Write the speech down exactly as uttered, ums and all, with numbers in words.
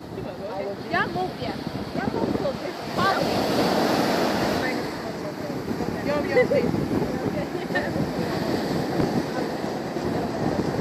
Ja mówię. Ja mówię. Ja mówię.